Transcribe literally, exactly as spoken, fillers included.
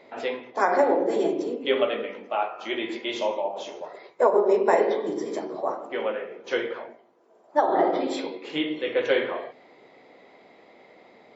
打開我們的眼睛，讓我哋明白主你自己所講嘅說話，讓我們明白主你自己講的話，讓我哋追求，讓我們來追求，竭力嘅追求。